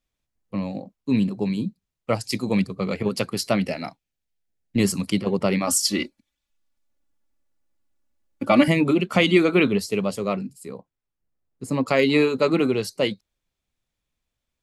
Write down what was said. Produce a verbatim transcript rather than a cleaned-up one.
この海のゴミ、プラスチックゴミとかが漂着したみたいなニュースも聞いたことありますし、なんかあの辺ぐる、海流がぐるぐるしてる場所があるんですよ。でその海流がぐるぐるした